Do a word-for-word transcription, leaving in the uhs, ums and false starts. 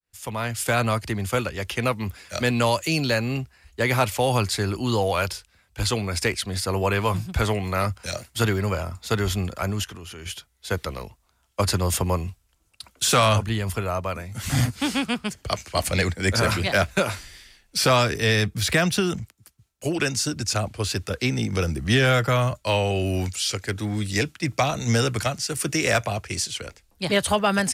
for mig, fair nok, det er mine forældre, jeg kender dem. Ja. Men når en eller anden, jeg ikke har et forhold til, udover at personen er statsminister, eller whatever mm-hmm. personen er, ja. Så er det jo endnu værre. Så er det jo sådan, ej, nu skal du søst, sæt dig ned og tage noget for munden. Så... Og blive hjemme fra dit arbejde af. bare, bare for at nævne et eksempel. Ja. Ja. Så øh, skærmtid, brug den tid, det tager på at sætte dig ind i, hvordan det virker, og så kan du hjælpe dit barn med at begrænse, for det er bare pissesvært. Ja. Jeg tror bare, man